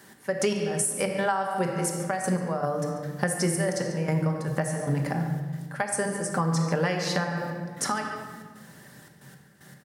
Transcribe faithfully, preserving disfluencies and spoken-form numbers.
For Demas, in love with this present world, has deserted me and gone to Thessalonica. Crescens has gone to Galatia. Type